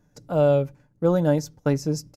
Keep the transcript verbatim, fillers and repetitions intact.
of really nice places